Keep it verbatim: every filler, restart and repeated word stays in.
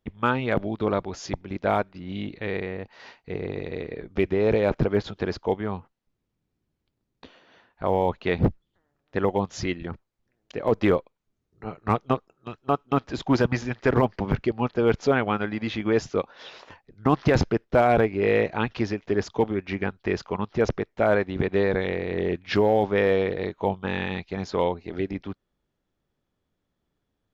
mai avuto la possibilità di eh, eh, vedere attraverso un telescopio? Ok, te lo consiglio. Te- Oddio, no- no- no- no- no- non ti- scusami se ti interrompo perché molte persone quando gli dici questo, non ti aspettare che, anche se il telescopio è gigantesco, non ti aspettare di vedere Giove come, che ne so, che vedi tutti